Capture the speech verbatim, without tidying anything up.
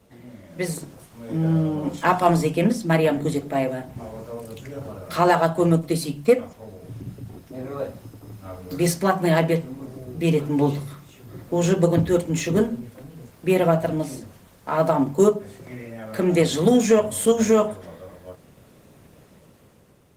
Biz апамыз экенбиз, Мариям Көзекбаева, қалаға көмөктесейік деп бесплатный обед беретін болдық. Уже бүгін төртінші күн беріп атырмыз. Адам көп, кімде жылу жоқ, су жоқ.